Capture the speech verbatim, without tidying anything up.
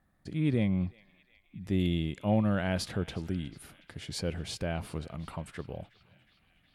eating, the owner asked her to leave because she said her staff was uncomfortable.